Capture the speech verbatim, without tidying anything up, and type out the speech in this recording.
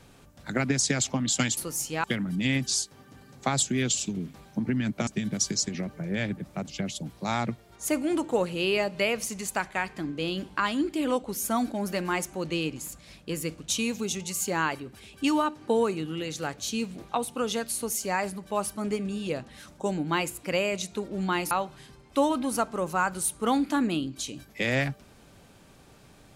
Agradecer às comissões Social. permanentes. Faço isso cumprimentar o presidente da C C J R, deputado Gerson Claro. Segundo Correia, deve-se destacar também a interlocução com os demais poderes, executivo e judiciário, e o apoio do legislativo aos projetos sociais no pós-pandemia, como o Mais Crédito, o Mais... todos aprovados prontamente. É